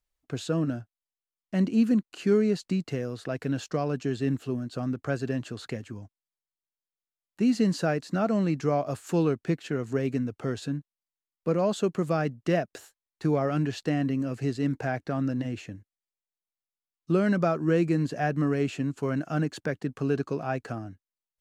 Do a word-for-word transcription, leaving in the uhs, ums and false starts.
persona, and even curious details like an astrologer's influence on the presidential schedule. These insights not only draw a fuller picture of Reagan the person, but also provide depth to our understanding of his impact on the nation. Learn about Reagan's admiration for an unexpected political icon,